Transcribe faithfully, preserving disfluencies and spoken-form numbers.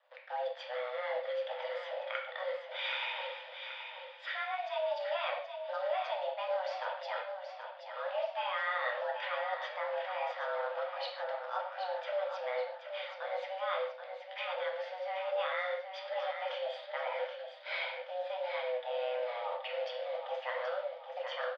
지금 소식이 들었습니다. 사는 재미 중에 먹는 재미 빼놓을 수 없죠. 어릴 때야 뭐 다이어트다고 해서 먹고 싶어도 먹고 참았지만 어느 순간 그래 나 무슨 소리 하냐 싶어질 때가 있어요. 인생이라는 게 뭐 교훈이 있겠어요. 그렇죠?